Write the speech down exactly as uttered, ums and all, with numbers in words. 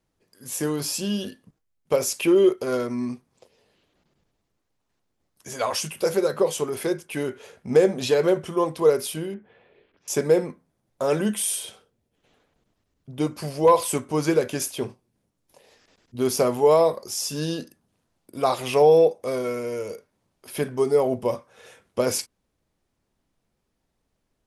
C'est aussi parce que... euh, c'est- alors, je suis tout à fait d'accord sur le fait que même, j'irais même plus loin que toi là-dessus, c'est même un luxe de pouvoir se poser la question, de savoir si l'argent euh, fait le bonheur ou pas. Parce